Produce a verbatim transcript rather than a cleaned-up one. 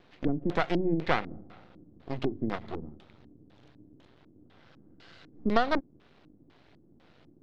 yang kita inginkan untuk Singapura. Semangat